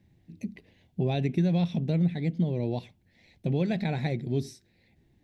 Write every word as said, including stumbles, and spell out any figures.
وبعد كده بقى حضرنا حاجتنا وروحنا. طب اقول لك على حاجه، بص،